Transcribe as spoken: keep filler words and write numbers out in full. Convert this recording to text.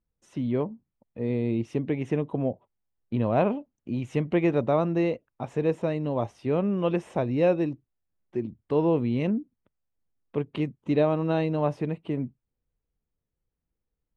siguió eh, y siempre quisieron como innovar y siempre que trataban de hacer esa innovación no les salía del, del todo bien porque tiraban unas innovaciones que